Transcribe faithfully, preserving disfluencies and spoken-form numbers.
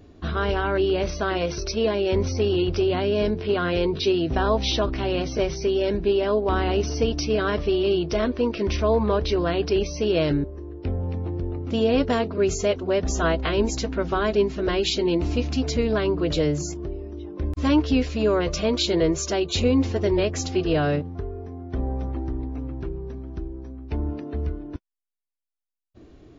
High RESISTANCEDAMPING valve shock ASSEMBLYACTIVE damping control module A D C M. The Airbag Reset website aims to provide information in fifty-two languages. Thank you for your attention and stay tuned for the next video.